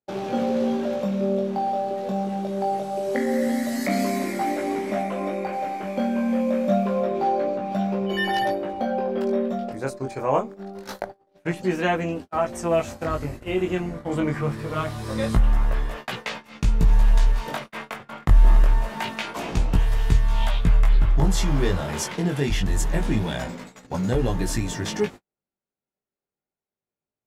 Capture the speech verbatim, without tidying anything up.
Is dat goed gevallen? Vluchtmisdrijf in Aartselaarstraat in Edegem. Onze micro wordt gebruikt. Okay. Once you realize innovation is everywhere, one no longer sees restrictions.